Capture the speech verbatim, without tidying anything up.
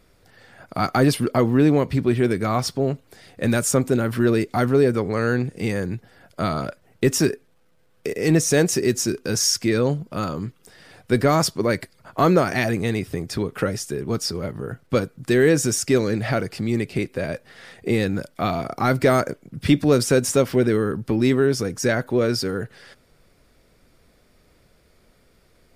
I just, I really want people to hear the gospel. And that's something I've really, I've really had to learn. And, uh, it's a, in a sense, it's a, a skill. Um, the gospel, like I'm not adding anything to what Christ did whatsoever, but there is a skill in how to communicate that. And, uh, I've got, people have said stuff where they were believers like Zach was, or